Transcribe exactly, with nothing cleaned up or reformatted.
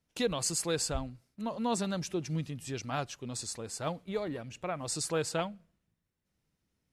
que a nossa seleção... Nós andamos todos muito entusiasmados com a nossa seleção e olhamos para a nossa seleção